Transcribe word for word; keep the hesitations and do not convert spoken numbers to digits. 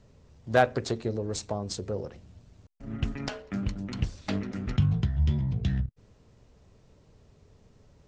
that particular responsibility.